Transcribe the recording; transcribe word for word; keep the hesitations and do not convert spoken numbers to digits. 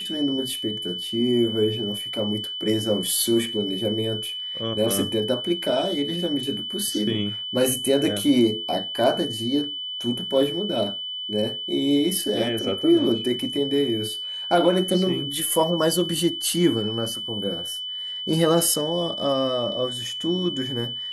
construindo muitas expectativas, não ficar muito preso aos seus planejamentos, né? Você Aham. tenta aplicar eles na medida do possível, Sim. mas entenda É. que a cada dia tudo pode mudar, né? E isso é É, tranquilo, exatamente. ter que entender isso. Agora, entrando Sim. de forma mais objetiva na nossa conversa, em relação a- a- aos estudos, né?